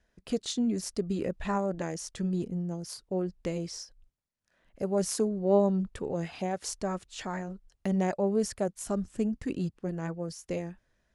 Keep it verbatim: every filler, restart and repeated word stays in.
The kitchen used to be a paradise to me in those old days. It was so warm to a half-starved child, and I always got something to eat when I was there.